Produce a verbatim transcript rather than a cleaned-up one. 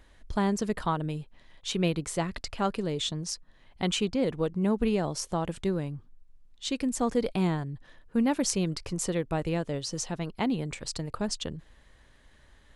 plans of economy, she made exact calculations, and she did what nobody else thought of doing. She consulted Anne, who never seemed considered by the others as having any interest in the question.